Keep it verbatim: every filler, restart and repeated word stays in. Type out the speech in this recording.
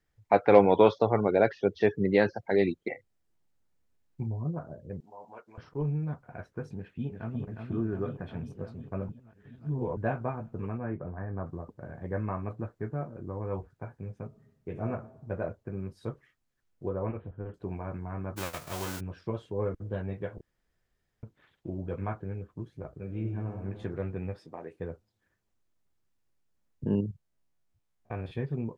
حتى لو موضوع السفر ما جالكش، فانت شايف ان دي انسب حاجه ليك يعني. ما هو انا ما هو مشروع ان انا استثمر فيه، انا معيش فلوس دلوقتي عشان استثمر. فانا ده بعد ما انا يبقى معايا مبلغ، اجمع مبلغ كده اللي هو لو فتحت مثلا، يبقى انا بدات من الصفر. ولو انا سافرت ومع مع مبلغ، او المشروع الصغير ده نجح وجمعت منه فلوس، لا ليه انا ما اعملش براند لنفسي بعد كده؟ مم. انا شايف